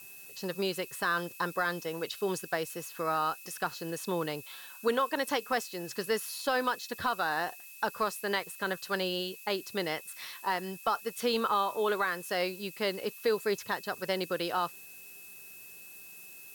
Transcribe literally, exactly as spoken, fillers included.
of music, sound and branding, which forms the basis for our discussion this morning. We're not going to take questions because there's so much to cover across the next kind of twenty-eight minutes. Um, but the team are all around, so you can feel free to catch up with anybody after.